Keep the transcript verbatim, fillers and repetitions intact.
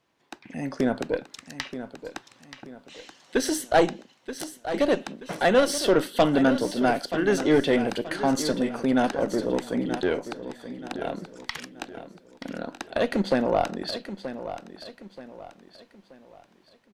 And clean up a bit. And clean up a bit. And clean up a bit. This is I. This is I get it. I know this is sort of fundamental to Max, but it is irritating to have to constantly clean up every little thing you do. Um, I don't know. I complain a lot in these. I complain a lot in these. I complain a lot in these. I complain a lot in these.